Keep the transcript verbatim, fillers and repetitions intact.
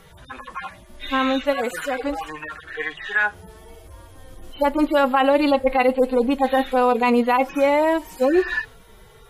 Am înțeles. Și atunci, și atunci valorile pe care ți-ai clădit această organizație sunt?